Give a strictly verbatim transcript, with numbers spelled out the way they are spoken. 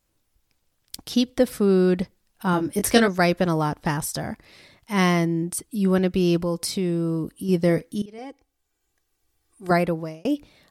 keep the food, um, it's going to ripen a lot faster. And you want to be able to either eat it right away